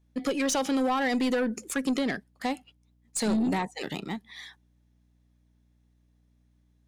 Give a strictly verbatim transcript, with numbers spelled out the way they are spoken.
put yourself in the water and be their freaking dinner. Okay. So mm-hmm. that's entertainment.